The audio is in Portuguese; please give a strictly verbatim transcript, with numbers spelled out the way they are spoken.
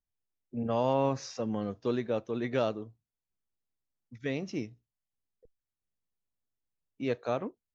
Nossa, mano, tô ligado, tô ligado. Vende? E é caro?